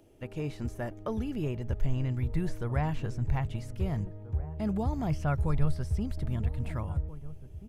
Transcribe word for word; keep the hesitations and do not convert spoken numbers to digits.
medications that alleviated the pain and reduced the rashes and patchy skin. And while my sarcoidosis seems to be under control,